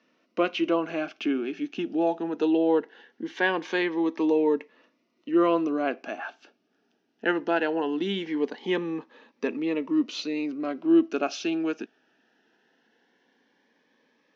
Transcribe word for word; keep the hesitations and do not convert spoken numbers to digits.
But you don't have to. If you keep walking with the Lord, you found favor with the Lord, you're on the right path. Everybody, I want to leave you with a hymn that me and a group sings, my group that I sing with.